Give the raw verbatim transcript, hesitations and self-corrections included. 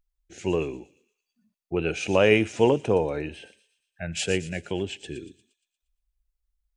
flew, with a sleigh full of toys, and Saint Nicholas too.